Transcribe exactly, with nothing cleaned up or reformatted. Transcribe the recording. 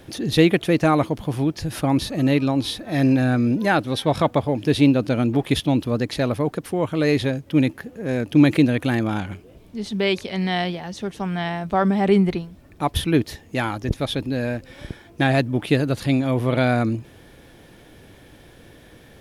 Zeker tweetalig opgevoed, Frans en Nederlands. En um, ja, het was wel grappig om te zien dat er een boekje stond wat ik zelf ook heb voorgelezen toen, ik, uh, toen mijn kinderen klein waren. Dus een beetje een, uh, ja, een soort van uh, warme herinnering. Absoluut. Ja, dit was het, uh, nou, het boekje dat ging over... Uh,